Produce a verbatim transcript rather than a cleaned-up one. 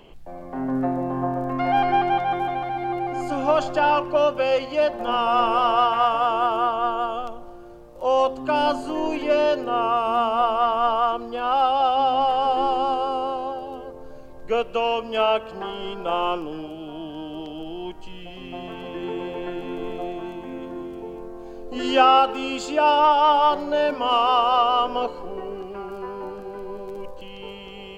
Z Hościálkovej jedna odkazuje na mňa, kdo mňa k ní nanúti. Ja, když ja nemám chuť,